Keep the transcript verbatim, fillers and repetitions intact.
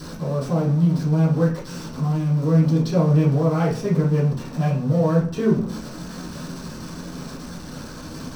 So if I meet Lambic, I am going to tell him what I think of him and more too.